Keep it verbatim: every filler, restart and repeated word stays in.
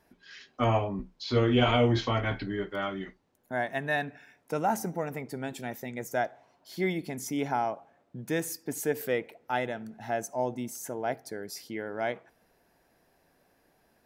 Um, so yeah, I always find that to be a value. All right. And then the last important thing to mention, I think, is that here you can see how this specific item has all these selectors here, right?